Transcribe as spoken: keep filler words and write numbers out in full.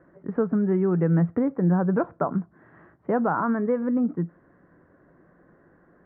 Så som du gjorde med spriten, du hade bråttom. Så jag bara, ja ah, men det är väl inte...